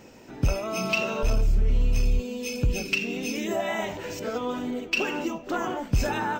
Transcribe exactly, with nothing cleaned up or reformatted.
Oh, free, free, when you come down.